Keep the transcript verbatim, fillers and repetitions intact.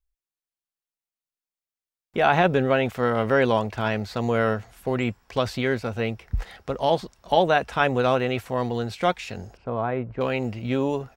Yeah, I have been running for a very long time, somewhere forty plus years, I think, but all, all that time without any formal instruction. So I joined you